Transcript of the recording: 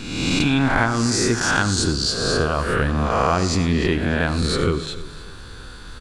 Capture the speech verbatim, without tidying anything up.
Six ounces, said our friend, rising and taking down his coat.